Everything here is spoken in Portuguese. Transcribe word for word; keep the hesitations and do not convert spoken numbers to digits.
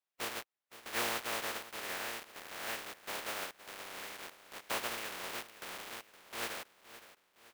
Deu umas auroras boreais, o sol da, o sol da meia-noite, legal.